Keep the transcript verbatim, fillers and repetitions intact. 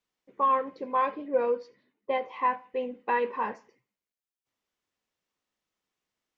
farm-to-market roads that have been bypassed.